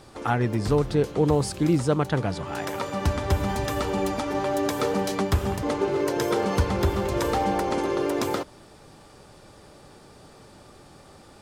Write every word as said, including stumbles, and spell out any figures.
ardhi zote unaosikiliza matangazo haya.